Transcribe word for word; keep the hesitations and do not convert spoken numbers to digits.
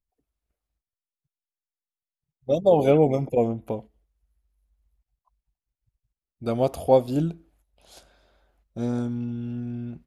Non, non, vraiment, même pas, même pas. Donne-moi trois villes. Euh,